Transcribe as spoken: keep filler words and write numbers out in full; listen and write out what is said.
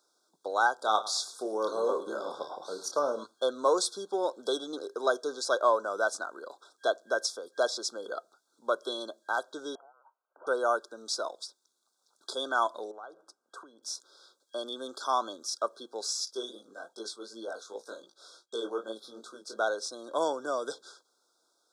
Black Ops four oh, logo. Yeah. It's time. And most people, they didn't even, like, they're just like, oh, no, that's not real. That That's fake. That's just made up. But then Activision, Treyarch themselves came out, liked tweets, and even comments of people stating that this was the actual thing. They were making tweets about it saying, oh, no, they,